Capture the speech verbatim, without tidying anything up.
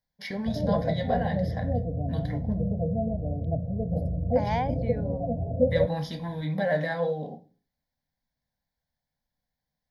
Filme a gente não valia baralho, sabe, no truco. Sério? Eu consigo embaralhar o